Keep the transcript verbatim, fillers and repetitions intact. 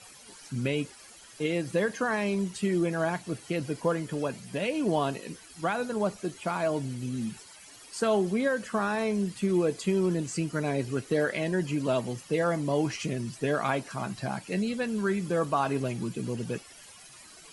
make is they're trying to interact with kids according to what they want rather than what the child needs. So we are trying to attune and synchronize with their energy levels, their emotions, their eye contact, and even read their body language a little bit.